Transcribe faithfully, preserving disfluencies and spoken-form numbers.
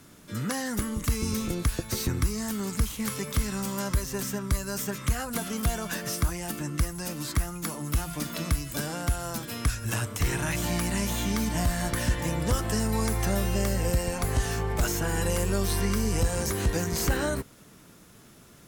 Mentí. Si un día no dije te quiero, a veces el miedo es el que habla primero. Estoy aprendiendo y buscando una oportunidad. La tierra gira y gira y no te he vuelto a ver. Pasaré los días pensando